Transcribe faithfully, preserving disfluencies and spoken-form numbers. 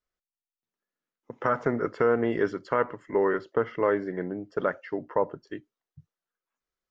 A patent attorney is a type of lawyer specializing in intellectual property.